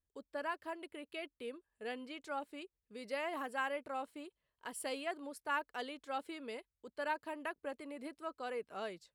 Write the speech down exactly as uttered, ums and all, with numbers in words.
Uttarakhand cricket team Ranji trophy, Vijay Hazare trophy आ Syed Mushtaq Ali trophy मे उत्तराखण्डक प्रतिनिधित्व करैत अछि।